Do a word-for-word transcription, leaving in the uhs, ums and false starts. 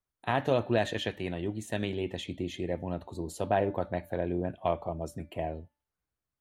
Átalakulás esetén a jogi személy létesítésére vonatkozó szabályokat megfelelően alkalmazni kell.